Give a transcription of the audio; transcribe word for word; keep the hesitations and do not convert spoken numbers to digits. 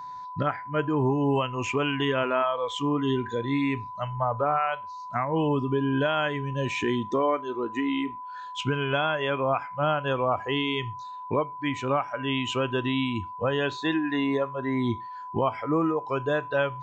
नहमदुहु व नुसल्ली अला रसूलिल करीम अम्मा बाद अऊज़ु बिल्लाहि मिनश शैतानिर रजीम बिस्मिल्लाहिर रहमानिर रहीम रब्बि इश्रह ली सदरी व यस्सिर ली अमरी वहलुल उक़दतम